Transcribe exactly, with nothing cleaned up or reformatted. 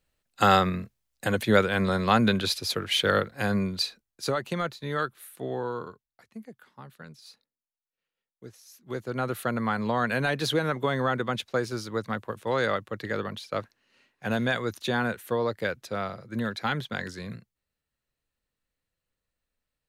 um, and a few other, and in London, just to sort of share it. And so I came out to New York for, I think, a conference with with another friend of mine, Lauren. And I just ended up going around to a bunch of places with my portfolio. I put together a bunch of stuff. And I met with Janet Froelich at uh, the New York Times Magazine.